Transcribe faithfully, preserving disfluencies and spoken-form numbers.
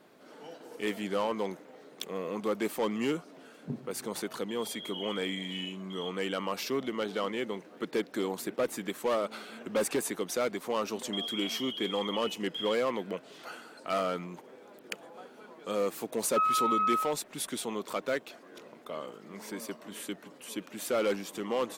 évident. Donc on, on doit défendre mieux parce qu'on sait très bien aussi que bon, on a eu une, on a eu la main chaude le match dernier. Donc peut-être qu'on ne sait pas. C'est des fois le basket c'est comme ça. Des fois un jour tu mets tous les shoots et le lendemain tu mets plus rien. Donc bon. Euh, euh, faut qu'on s'appuie sur notre défense plus que sur notre attaque. Donc, euh, donc c'est, c'est, plus, c'est, plus, c'est plus ça l'ajustement.